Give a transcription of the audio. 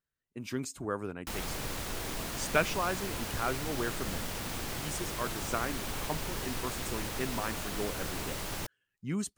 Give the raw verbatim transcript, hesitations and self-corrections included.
and drinks to wherever the night takes them. Specializing in casual wear for men, pieces are designed with comfort and versatility in mind for your everyday. Use